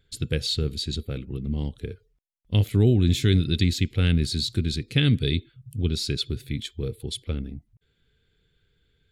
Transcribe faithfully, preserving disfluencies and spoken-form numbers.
the best services available in the market. After all, ensuring that the D C plan is as good as it can be will assist with future workforce planning.